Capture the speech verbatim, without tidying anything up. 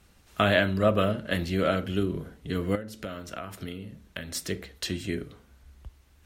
I am rubber and you are glue. Your words bounce off me and stick to you.